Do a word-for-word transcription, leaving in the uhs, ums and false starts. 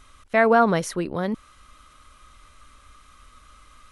Farewell, my sweet one.